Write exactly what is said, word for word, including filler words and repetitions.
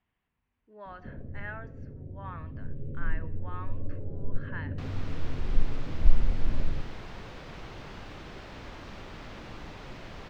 What else would I want to have?